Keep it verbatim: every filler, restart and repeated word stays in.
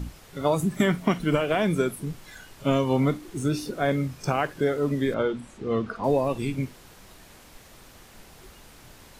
rausnehmen und wieder reinsetzen, äh, womit sich ein Tag, der irgendwie als äh, grauer Regen